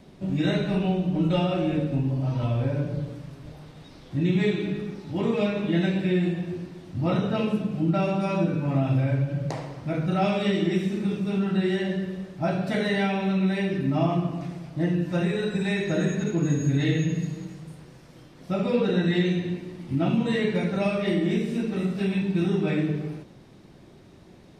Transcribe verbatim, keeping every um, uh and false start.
இரக்கமும் உண்டாயிருக்கும். அதாக இனிமேல் ஒருவர் எனக்கு வருத்தம் உண்டாகாதிருப்பானாக. கர்த்தராகிய இயேசு கிறிஸ்துவினுடைய அச்சடையாளங்களை நான் என் சரீரத்திலே தரித்துக் கொண்டிருக்கிறேன். சகோதரரே, நம்முடைய கர்த்தராகிய இயேசு கிறிஸ்துவின் கிருபை